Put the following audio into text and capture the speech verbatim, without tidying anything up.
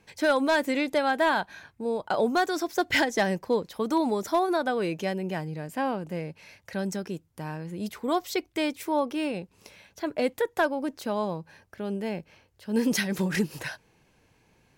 저희 엄마 들을 때마다 뭐 아, 엄마도 섭섭해하지 않고 저도 뭐 서운하다고 얘기하는 게 아니라서 네 그런 적이 있다. 그래서 이 졸업식 때 추억이 참 애틋하고 그쵸. 그런데 저는 잘 모른다.